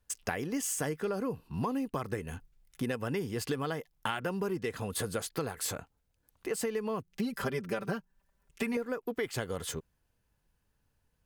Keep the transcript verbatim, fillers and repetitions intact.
Stylish साइकलहरू मनै पर्दैन किनभने यसले मलाई आडम्बरी देखाउँछ जस्तो लाग्छ। त्यसैले म ती खरिद गर्दा तिनीहरूलाई उपेक्षा गर्छु।